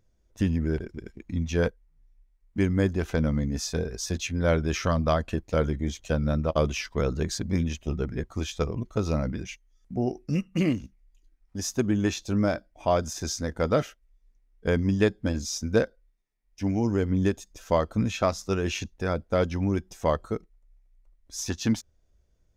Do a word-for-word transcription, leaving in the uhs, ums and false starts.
gibi ince bir medya fenomeni ise seçimlerde şu anda anketlerde gözükenden daha düşük oy alacaksa birinci turda bile Kılıçdaroğlu kazanabilir. Bu liste birleştirme hadisesine kadar e, Millet Meclisi'nde Cumhur ve Millet İttifakı'nın şansları eşitti. Hatta Cumhur İttifakı seçim